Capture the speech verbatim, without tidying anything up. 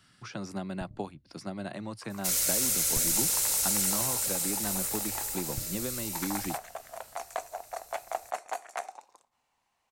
Motion znamená pohyb, to znamená, emócie nás dajú do pohybu a my mnohokrát jednáme pod ich vplyvom. Nevieme ich využiť